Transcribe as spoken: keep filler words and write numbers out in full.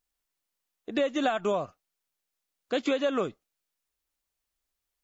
ide ji la dor ka chweje loj